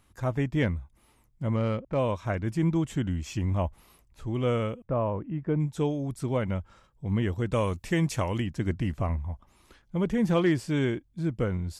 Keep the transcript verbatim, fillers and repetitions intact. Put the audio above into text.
咖啡店。那么到海的京都去旅行哈，除了到伊根舟屋之外呢，我们也会到天桥立这个地方哈。那么天桥立是日本